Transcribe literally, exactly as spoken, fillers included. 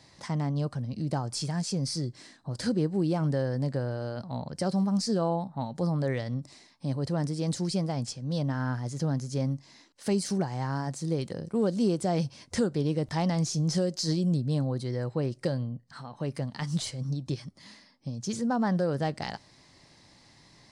台南你有可能遇到其他县市哦特别不一样的那个哦交通方式哦哦不同的人也会突然之间出现在你前面啊，还是突然之间飞出来啊之类的。如果列在特别的一个台南行车指引里面，我觉得会更好，会更安全一点。诶，其实慢慢都有在改了。